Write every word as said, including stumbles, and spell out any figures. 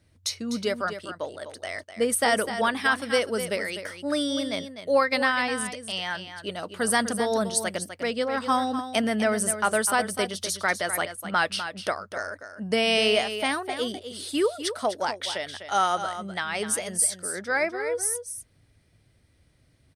two, two different, different people, people lived there. there. They said, they said one half one of it was very clean and organized and, and you know, presentable and just like a like regular, regular home. home. And then there was this other side that they just described as like much darker. They found a huge collection of knives and screwdrivers.